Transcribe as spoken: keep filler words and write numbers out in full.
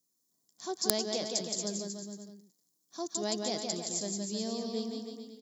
How do I get to Fernville? How do I get to Fernville Link?